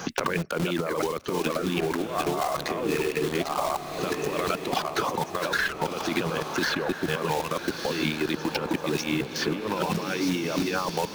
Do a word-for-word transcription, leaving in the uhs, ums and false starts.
trentamila lavoratori dal Livoro che dal quarantotto praticamente si occupano di rifugiati palestinesi. Io non mai abbiamo